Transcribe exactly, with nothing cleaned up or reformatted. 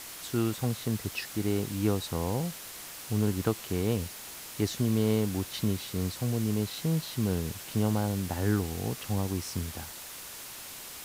수 성신 대축일에 이어서 오늘 이렇게 예수님의 모친이신 성모님의 신심을 기념하는 날로 정하고 있습니다.